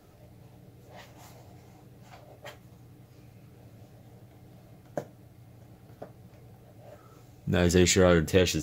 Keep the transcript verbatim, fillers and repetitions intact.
那这十二 test